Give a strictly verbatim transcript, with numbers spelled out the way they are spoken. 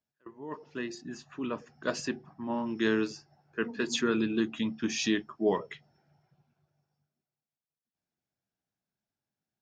Her workplace is full of gossip-mongers perpetually looking to shirk work.